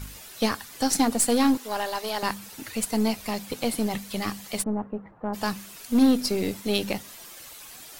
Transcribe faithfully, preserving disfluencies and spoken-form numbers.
Ja tosiaan tässä Young-puolella vielä Kristin Neff käytti esimerkkinä esimerkiksi tuota Me Too-liikettä.